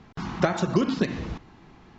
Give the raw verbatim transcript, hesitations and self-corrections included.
That's a good thing.